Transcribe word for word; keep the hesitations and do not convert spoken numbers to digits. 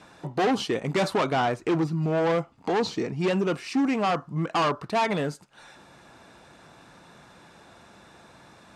bullshit. And guess what, guys? It was more bullshit. He ended up shooting our our protagonist